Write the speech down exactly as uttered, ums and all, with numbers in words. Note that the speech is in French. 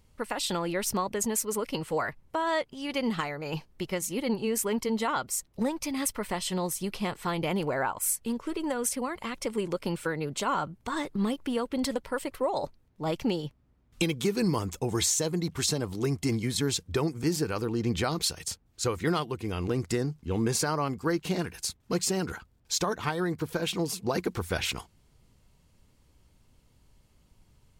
Professional your small business was looking for. But you didn't hire me because you didn't use LinkedIn Jobs. LinkedIn has professionals you can't find anywhere else, including those who aren't actively looking for a new job, but might be open to the perfect role, like me. In a given month, over seventy percent of LinkedIn users don't visit other leading job sites. So if you're not looking on LinkedIn, you'll miss out on great candidates, like Sandra. Start hiring professionals like a professional.